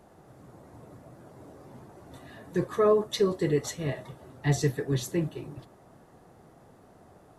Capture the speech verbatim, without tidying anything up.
The crow tilted its head, as if it was thinking.